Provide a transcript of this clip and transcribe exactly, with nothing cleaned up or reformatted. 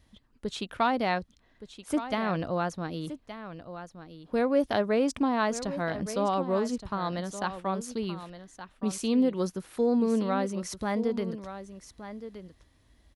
But she cried out, Sit down, O Asma'i. Sit down, O Asma'i. Wherewith I raised my eyes Wherewith to her and saw a rosy palm in a saffron sleeve. Meseemed it was the full moon rising splendid in the